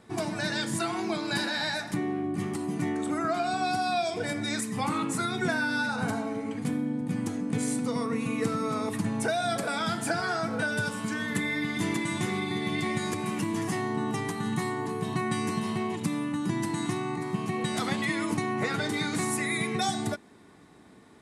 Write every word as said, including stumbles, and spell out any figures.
Won't let that song, won't let that, cause we're all in this box of life, the story of Turner's dream. Haven't you, haven't you seen the